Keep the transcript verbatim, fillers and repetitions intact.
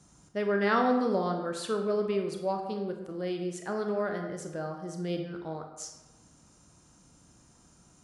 They were now on the lawn where Sir Willoughby was walking with the ladies Eleanor and Isabel, his maiden aunts.